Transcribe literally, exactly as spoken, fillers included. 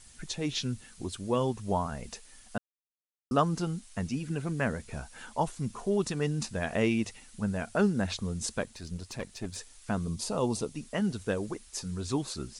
reputation was worldwide, and London and even of America often called him in to their aid when their own national inspectors and detectives found themselves at the end of their wits and resources.